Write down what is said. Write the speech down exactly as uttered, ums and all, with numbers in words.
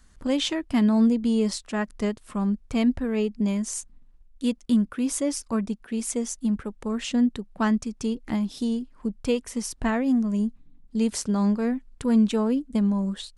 Pleasure can only be extracted from temperateness. It increases or decreases in proportion to quantity, and he who takes sparingly lives longer to enjoy the most.